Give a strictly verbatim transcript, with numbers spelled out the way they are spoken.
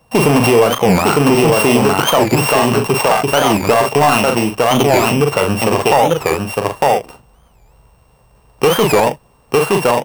Потом делать кома, потом делать кома, потом делать кома, study dark line, study dark line, the presence of a fault, the presence of a fault. This result, this result.